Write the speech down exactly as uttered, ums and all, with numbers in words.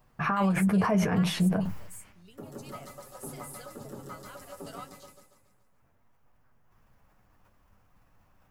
哈，我是不太喜欢吃的。